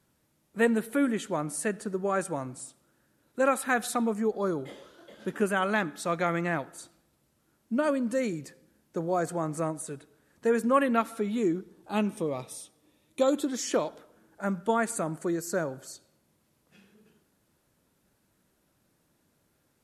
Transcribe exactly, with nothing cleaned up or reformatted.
Then the foolish ones said to the wise ones, "Let us have some of your oil, because our lamps are going out." "No, indeed," the wise ones answered. "There is not enough for you and for us. Go to the shop and buy some for yourselves."